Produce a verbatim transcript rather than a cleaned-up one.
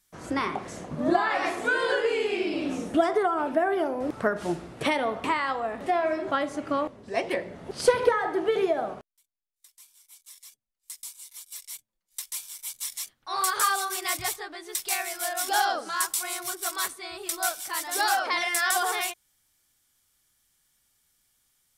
Snacks. Like Fruities! Blended on our very own. Purple. Pedal. Power. Third. Bicycle. Blender. Check out the video! On Halloween, I dressed up as a scary little ghost. My friend was a monster and he looked kinda gross. Had an apple hang.